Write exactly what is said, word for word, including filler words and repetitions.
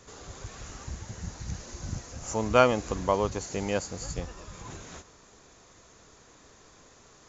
фундамент под болотистой местности